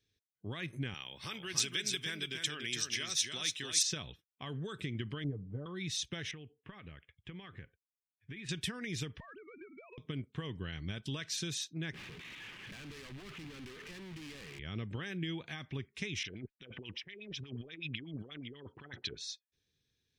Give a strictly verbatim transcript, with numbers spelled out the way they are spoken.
Right now, hundreds, hundreds of independent, independent attorneys, attorneys just, just like yourself like... are working to bring a very special product to market. These attorneys are part of a development program at LexisNexis, and they are working under N D A on a brand new application that will change the way you run your practice.